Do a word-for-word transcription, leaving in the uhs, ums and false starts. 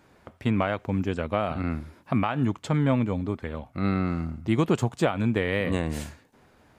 잡힌 마약 범죄자가 음. 한 만 육천 명 정도 돼요. 음. 이것도 적지 않은데 예, 예.